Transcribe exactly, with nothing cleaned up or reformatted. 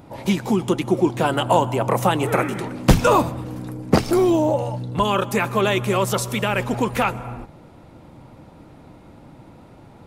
Il culto di Kukulkan odia profani e traditori. Morte a colei che osa sfidare Kukulkan!